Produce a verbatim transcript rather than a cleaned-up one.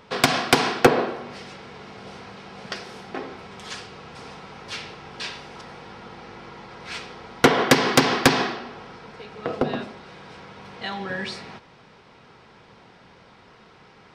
Take a little bit of Elmer's.